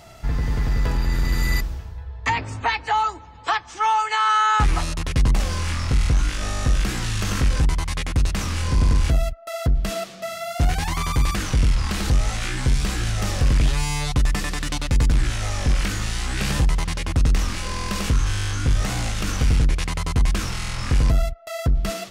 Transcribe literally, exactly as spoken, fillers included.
Expecto Patronum!